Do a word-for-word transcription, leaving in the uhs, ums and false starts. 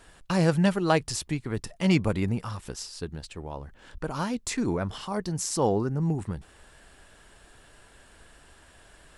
"I have never liked to speak of it to anybody in the office," said Mister Waller, "but I, too, am heart and soul in the movement."